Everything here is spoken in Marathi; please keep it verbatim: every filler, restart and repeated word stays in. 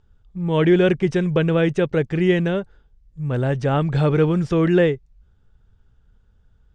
मॉड्युलर किचन बनवायच्या प्रक्रियेनं मला जाम घाबरवून सोडलंय.